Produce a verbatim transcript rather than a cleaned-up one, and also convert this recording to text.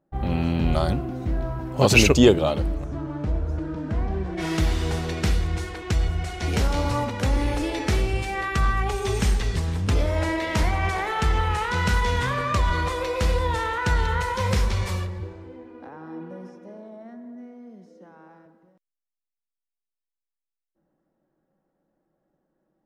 Nein. Außer mit dir gerade.